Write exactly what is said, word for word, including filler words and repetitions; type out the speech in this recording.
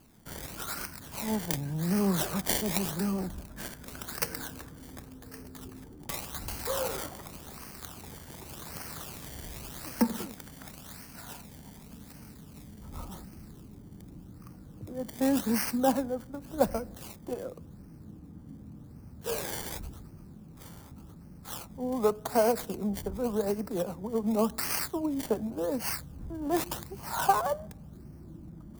There's the smell of the blood still. All the perfumes of Arabia will not sweeten this little hand.